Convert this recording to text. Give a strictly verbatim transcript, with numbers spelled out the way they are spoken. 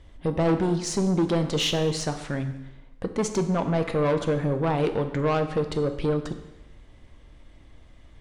Her baby soon began to show suffering, but this did not make her alter her way or drive her to appeal to